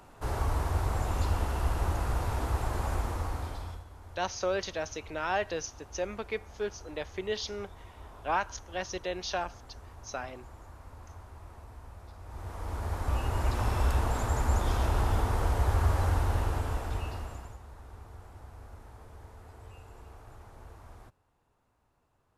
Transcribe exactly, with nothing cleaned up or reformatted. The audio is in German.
Das sollte das Signal des Dezembergipfels und der finnischen Ratspräsidentschaft sein.